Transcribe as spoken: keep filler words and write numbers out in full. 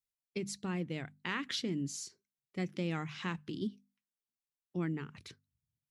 it's by their actions that they are happy or not.